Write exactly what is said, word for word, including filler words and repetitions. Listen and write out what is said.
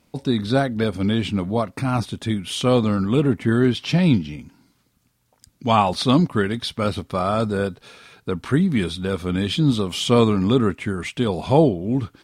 The exact definition of what constitutes Southern literature is changing. While some critics specify that the previous definitions of Southern literature still hold,